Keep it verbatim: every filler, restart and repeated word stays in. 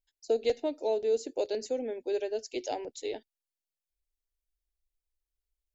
ზოგიერთმა კლაუდიუსი პოტენციურ მემკვიდრედაც კი წამოწია.